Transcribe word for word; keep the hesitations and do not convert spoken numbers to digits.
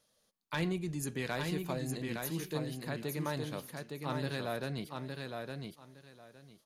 Einige dieser Bereiche Einige fallen diese in Bereiche die Zuständigkeit, in die der, Zuständigkeit der Gemeinschaft, andere leider nicht. Andere leider nicht. Andere leider nicht.